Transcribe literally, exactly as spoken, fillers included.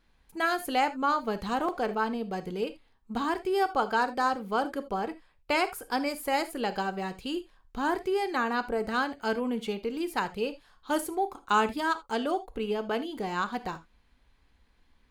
ના સ્લેબમાં વધારો કરવાને બદલે ભારતીય પગારદાર વર્ગ પર ટેક્સ અને સેસ લગાવ્યાથી ભારતીય નાણાપ્રધાન અરુણ જેટલી સાથે હસમુખ આઢિયા અલોકપ્રિય બની ગયા હતા.